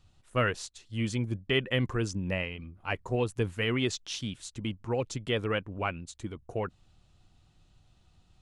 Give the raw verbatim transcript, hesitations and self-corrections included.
First, using the dead emperor's name, I caused the various chiefs to be brought together at once to the court